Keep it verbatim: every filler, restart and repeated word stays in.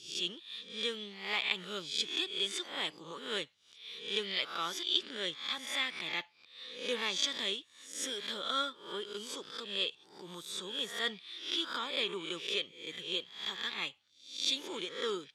chính nhưng lại ảnh hưởng trực tiếp đến sức khỏe của mỗi người. Nhưng lại có rất ít người tham gia cài đặt. Điều này cho thấy sự thờ ơ với ứng dụng công nghệ của một số người dân khi có đầy đủ điều kiện để thực hiện thao tác này. Chính phủ điện tử